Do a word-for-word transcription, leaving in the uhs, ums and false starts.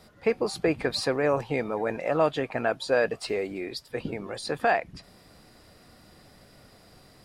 People speak of surreal humor when illogic and absurdity are used for humorous effect.